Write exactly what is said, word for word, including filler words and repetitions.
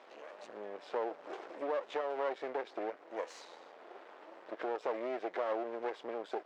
Yeah, so, you work at Channel Racing Best here? Yes. Because I say years ago in West Middlesex,